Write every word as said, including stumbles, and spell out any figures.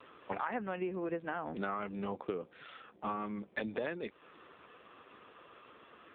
I have no idea who it is now. Now I have no clue. Um, and then it